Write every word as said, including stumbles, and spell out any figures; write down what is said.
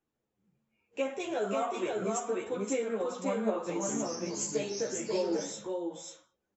Getting along with Mister Putin was one of his stated goals.